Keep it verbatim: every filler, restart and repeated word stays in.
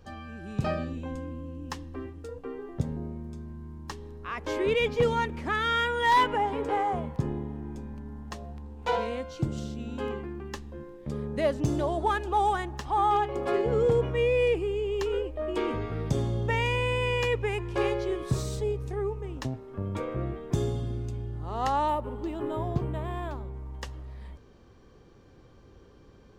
I treated you unkindly, baby. Can't you see? There's no one more important to me. Baby, can't you see through me? Ah, but we're alone now.